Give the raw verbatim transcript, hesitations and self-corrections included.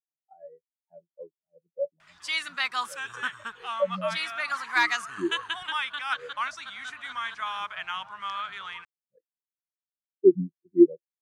I have a, I have a deadline. Cheese and pickles. um, Cheese, uh, pickles, and crackers. Oh my god. Honestly, you should do my job and I'll promote Elaine. It needs to be like